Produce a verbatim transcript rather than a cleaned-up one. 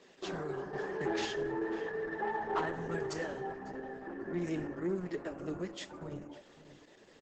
true fiction. I'm Mordell, reading Brood of the Witch Queen.